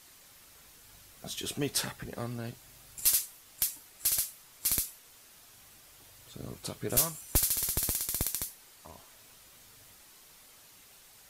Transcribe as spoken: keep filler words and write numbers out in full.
That's just me tapping it on there. So I'll tap it on. Oh.